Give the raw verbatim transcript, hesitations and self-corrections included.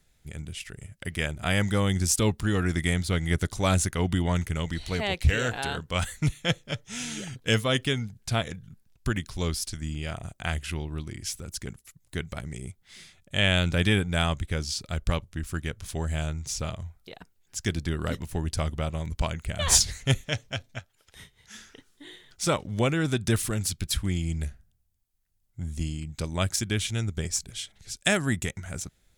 industry. Again, I am going to still pre-order the game so I can get the classic Obi-Wan Kenobi playable Heck character, yeah. but yeah. if I can tie it pretty close to the uh, actual release, that's good good by me. And I did it now because I probably forget beforehand, so yeah, it's good to do it right before we talk about it on the podcast. So, what are the difference between the deluxe edition and the base edition? Because every game has a